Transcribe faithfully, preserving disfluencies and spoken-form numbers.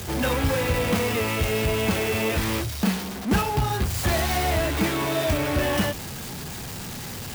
No way. No one said you were